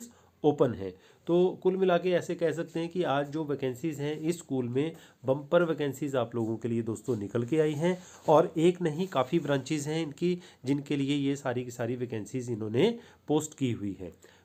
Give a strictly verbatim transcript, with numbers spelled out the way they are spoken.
Open है। तो कुल मिला के ऐसे कह सकते हैं कि आज जो वैकेंसीज़ हैं इस स्कूल में बम्पर वैकेंसीज़ आप लोगों के लिए दोस्तों निकल के आई हैं, और एक नहीं काफ़ी ब्रांचेज़ हैं इनकी जिनके लिए ये सारी की सारी वैकेंसीज़ इन्होंने पोस्ट की हुई है।